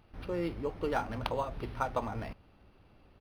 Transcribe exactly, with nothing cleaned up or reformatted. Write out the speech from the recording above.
ช่วยยกตัวอย่างได้ไหมครับว่าผิดพลาดประมาณไหน